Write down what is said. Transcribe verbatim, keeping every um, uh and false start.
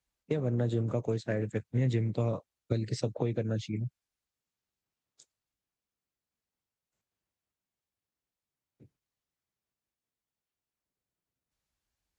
ये वरना जिम का कोई साइड इफेक्ट नहीं है, जिम तो बल्कि सबको ही करना चाहिए।